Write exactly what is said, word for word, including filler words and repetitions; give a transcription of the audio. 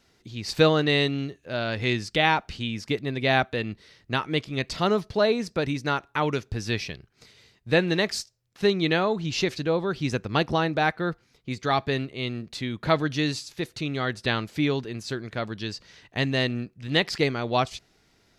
He's filling in uh, his gap. He's getting in the gap and not making a ton of plays, but he's not out of position. Then the next thing you know, he shifted over. He's at the Mike linebacker. He's dropping into coverages, fifteen yards downfield in certain coverages. And then the next game I watched,